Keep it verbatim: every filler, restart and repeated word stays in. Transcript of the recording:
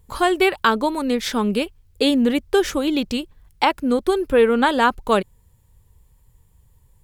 মুঘলদের আগমনের সঙ্গে এই নৃত্যশৈলীটি এক নতুন প্রেরণা লাভ করে।